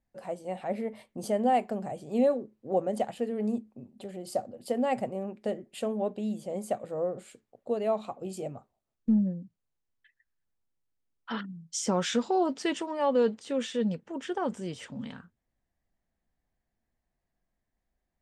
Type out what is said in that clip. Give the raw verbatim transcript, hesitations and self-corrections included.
开心，还是你现在更开心？因为我们假设就是你就是小的，现在肯定的生活比以前小时候是过得要好一些嘛。嗯啊，小时候最重要的就是你不知道自己穷呀。